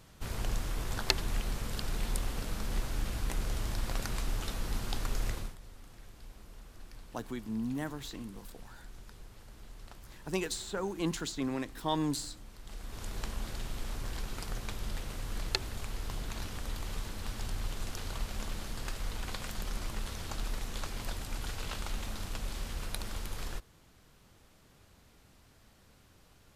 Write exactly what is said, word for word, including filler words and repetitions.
Like we've never seen before. I think it's so interesting when it comes